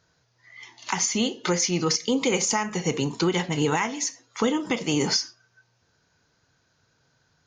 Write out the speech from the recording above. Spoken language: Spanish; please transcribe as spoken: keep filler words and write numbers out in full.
Así, residuos interesantes de pinturas medievales fueron perdidos.